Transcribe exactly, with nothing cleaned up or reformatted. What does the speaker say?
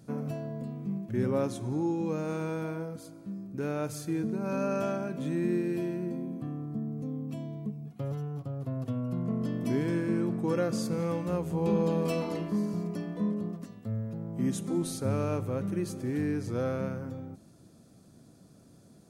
pelas ruas da cidade. Meu coração na voz expulsava a tristeza.